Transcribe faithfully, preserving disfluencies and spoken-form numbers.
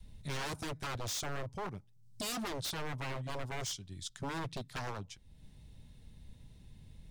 And I think that is so important. Even some of our universities, community colleges,